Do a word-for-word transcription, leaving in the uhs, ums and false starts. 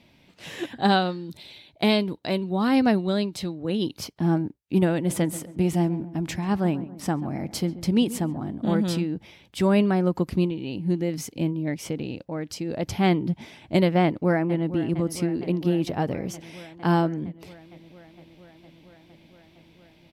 um, and and why am I willing to wait? Um, you know, in a sense, because I'm I'm traveling somewhere to to meet someone, or mm-hmm. to join my local community who lives in New York City, or to attend an event where I'm going to be able to engage others. Um,